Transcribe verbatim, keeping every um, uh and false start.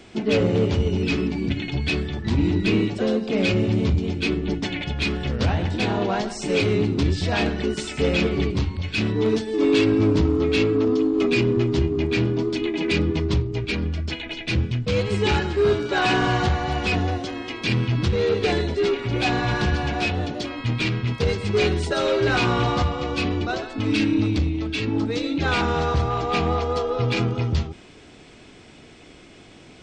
Day we meet again. Right now I say wish I could stay with you. It's not goodbye, begin to cry. It's been so long, but we moving on.